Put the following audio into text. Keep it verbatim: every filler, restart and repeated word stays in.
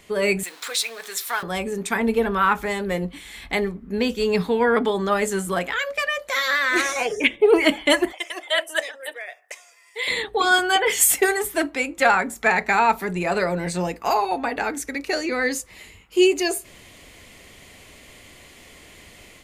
legs and pushing with his front legs and trying to get him off him and and making horrible noises like, I'm gonna die. and, and that's regret. Well, and then as soon as the big dogs back off, or the other owners are like, oh, my dog's gonna kill yours, he just